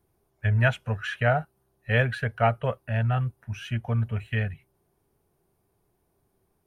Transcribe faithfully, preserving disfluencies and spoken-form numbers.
Με μια σπρωξιά έριξε κάτω έναν που σήκωνε το χέρι.